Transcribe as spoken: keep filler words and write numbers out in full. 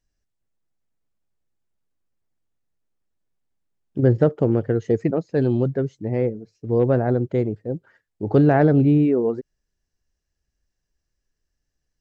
بالظبط، هما كانوا شايفين اصلا الموت ده مش نهايه، بس بوابه لعالم تاني، فاهم؟ وكل عالم ليه وظيفه.